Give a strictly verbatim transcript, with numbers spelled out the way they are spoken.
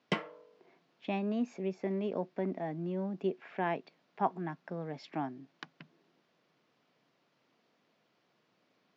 Janice recently opened a new Deep Fried Pork Knuckle restaurant.